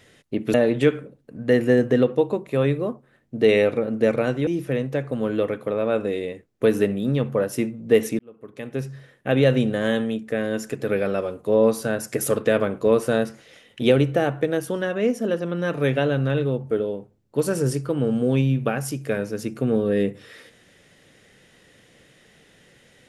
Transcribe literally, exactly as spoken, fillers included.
Y pues eh, yo, desde de lo poco que oigo de, ra- de radio, es diferente a como lo recordaba de, pues de niño, por así decirlo, porque antes había dinámicas, que te regalaban cosas, que sorteaban cosas, y ahorita apenas una vez a la semana regalan algo, pero cosas así como muy básicas, así como de